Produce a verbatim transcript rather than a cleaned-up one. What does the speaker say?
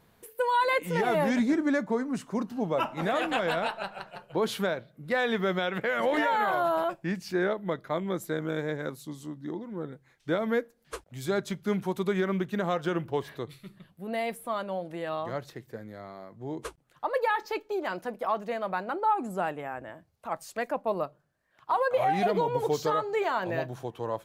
İhtimal etmeyin. Ya virgül bile koymuş, kurt bu bak. İnanma ya. Boş ver. Gel be Merve. O yana. Hiç şey yapma. Kanma S M H H Suzu diye olur mu öyle? Devam et. Güzel çıktığım fotoda yanımdakini harcarım postu. Bu ne efsane oldu ya. Gerçekten ya. Bu... Ama gerçek değil yani. Tabii ki Adriana benden daha güzel yani. Tartışmaya kapalı. Ama bir Hayır, egomu uçlandı yani. Ama bu fotoğraf